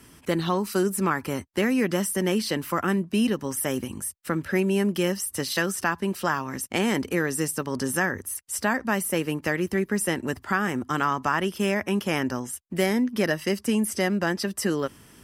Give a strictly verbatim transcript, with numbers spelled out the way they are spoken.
Then Whole Foods Market. They're your destination for unbeatable savings. From premium gifts to show-stopping flowers and irresistible desserts. Start by saving thirty-three percent with Prime on all body care and candles. Then get a fifteen-stem bunch of tulips.